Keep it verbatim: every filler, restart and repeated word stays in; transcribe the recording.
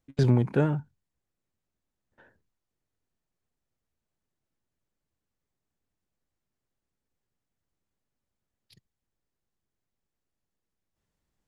Fiz muita.